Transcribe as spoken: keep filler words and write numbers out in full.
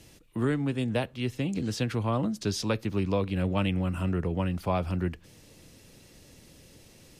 room within that, do you think, in the Central Highlands to selectively log, you know, one in one hundred or one in five hundred?